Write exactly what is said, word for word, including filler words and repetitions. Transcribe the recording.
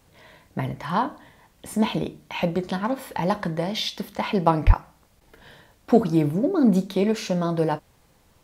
معناتها اسمح لي حبيت نعرف على قداش تفتح البنكه. Pourriez-vous m'indiquer le chemin de la